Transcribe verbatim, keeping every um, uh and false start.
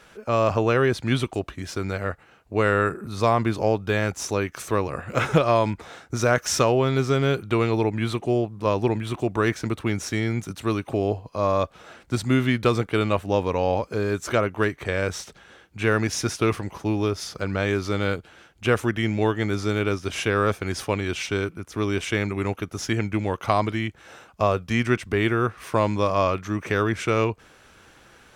a hilarious musical piece in there where zombies all dance like Thriller. um, Zach Selwyn is in it, doing a little musical, uh, little musical breaks in between scenes. It's really cool. Uh, this movie doesn't get enough love at all. It's got a great cast. Jeremy Sisto from Clueless and May is in it. Jeffrey Dean Morgan is in it as the sheriff, and he's funny as shit. It's really a shame that we don't get to see him do more comedy. Uh, Diedrich Bader from the uh, Drew Carey Show